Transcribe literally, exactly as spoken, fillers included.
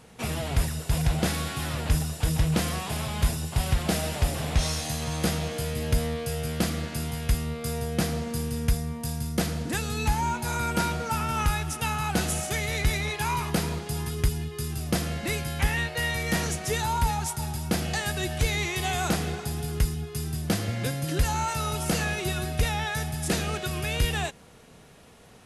Close.